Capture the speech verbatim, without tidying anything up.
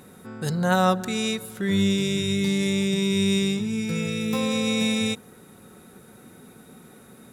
then I'll be free.